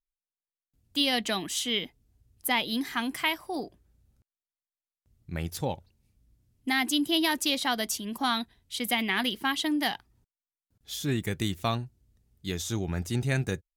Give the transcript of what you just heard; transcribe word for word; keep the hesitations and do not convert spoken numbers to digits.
第二种是在银行开户。没错。那今天要介绍的情况是在哪里发生的？是一个地方，也是我们今天的